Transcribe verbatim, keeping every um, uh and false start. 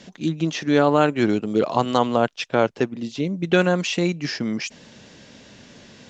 çok ilginç rüyalar görüyordum. Böyle anlamlar çıkartabileceğim. Bir dönem şey düşünmüştüm.